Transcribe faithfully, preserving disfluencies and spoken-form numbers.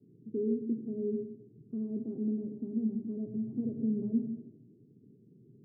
days because I bought Midnight Sun and I had it, I've had it for months